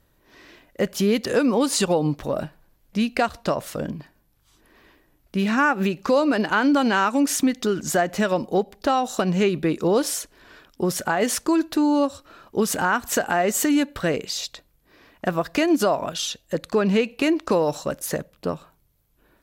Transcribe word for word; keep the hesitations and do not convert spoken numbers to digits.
Et geht um uns Rumpre, die Kartoffeln. Die haben wie kaum ein anderes Nahrungsmittel seit ihrem Abtauchen hier bei uns aus Eiskultur, aus Arze Eisen geprägt. Aber keine Sorge, es gehen hier keine Kochrezepte.